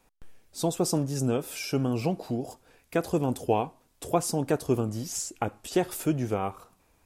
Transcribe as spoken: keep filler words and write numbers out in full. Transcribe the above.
cent soixante-dix-neuf chemin Jean Court, quatre-vingt-trois, trois cent quatre-vingt-dix à Pierrefeu-du-Var